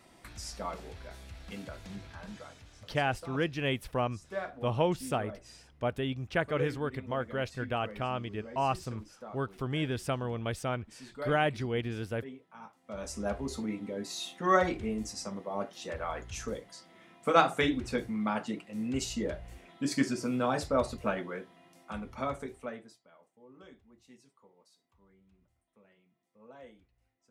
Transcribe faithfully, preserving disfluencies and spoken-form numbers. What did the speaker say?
Skywalker in Dungeons and Dragons. Cast originates from the host site, but uh, you can check out his work at mark greshner dot com. He did awesome work for me this summer when my son graduated. As I at first level, so we can go straight into some of our Jedi tricks. For that feat, we took Magic Initiate. This gives us a nice spells to play with, and the perfect flavor spell for Luke, which is of course Green Flame Blade.